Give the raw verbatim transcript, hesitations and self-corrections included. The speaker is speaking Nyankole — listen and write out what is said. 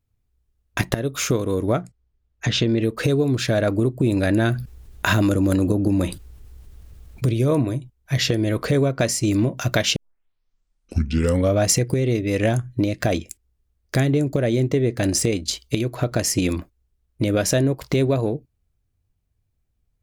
atarikushororwa ashemereire kuheebwa omushaara gurikwingana aha murimo nigwo gumwe. Buri omwe ashemereire kuheebwa akasiimo akashe kugira ngu abaase kwereeberera n'eka ye. Kandi enkora y'entebeekanisa egi ey'okuha akasiimo neebaasa n'okuteebwaho